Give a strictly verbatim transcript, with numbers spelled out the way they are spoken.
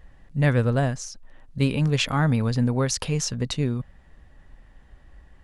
Nevertheless, the English army was in the worst case of the two.